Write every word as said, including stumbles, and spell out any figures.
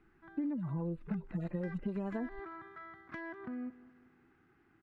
You know how we've got better together.